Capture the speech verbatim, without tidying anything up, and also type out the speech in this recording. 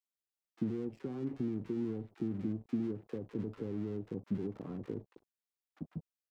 Their chance meeting was too deeply affected the careers of both artists.